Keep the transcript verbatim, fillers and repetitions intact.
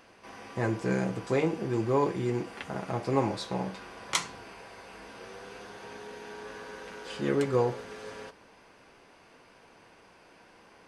and uh, the plane will go in uh, autonomous mode. Here we go.